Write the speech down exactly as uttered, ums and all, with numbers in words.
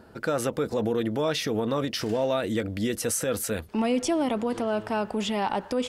Така запекла боротьба, що вона відчувала, як б'ється серце. Моє тіло працювало як вже отточення.